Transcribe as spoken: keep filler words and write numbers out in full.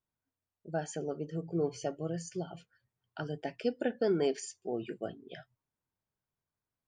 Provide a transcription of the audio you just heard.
— весело відгукнувся Борислав, але таки припинив споювання.